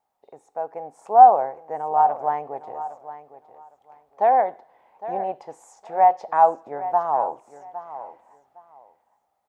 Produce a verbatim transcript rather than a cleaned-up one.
is spoken slower than a lot of languages. Third, you need to stretch out your vowels.